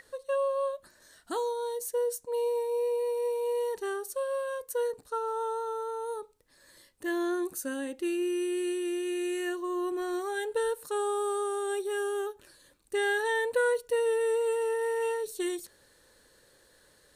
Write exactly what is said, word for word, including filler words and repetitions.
Ja, es ist mir das Herz entbrannt. Dank sei dir, o mein Befreier, denn durch dich ich